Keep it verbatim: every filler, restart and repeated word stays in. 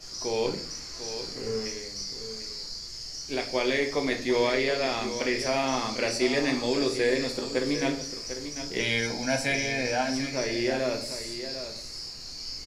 Code, eh, la cual cometió ahí a la empresa Brasilia en el módulo C de nuestro terminal eh, una serie de daños ahí a las